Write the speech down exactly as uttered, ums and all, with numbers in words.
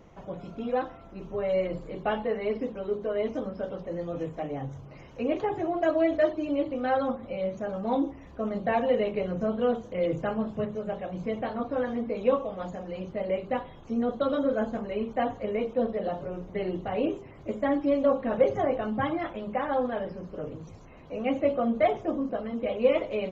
positiva y pues parte de eso y producto de eso nosotros tenemos esta alianza. En esta segunda vuelta, sí, mi estimado eh, Salomón, comentarle de que nosotros eh, estamos puestos la camiseta, no solamente yo como asambleísta electa, sino todos los asambleístas electos de la, del país están siendo cabeza de campaña en cada una de sus provincias. En este contexto, justamente ayer, eh,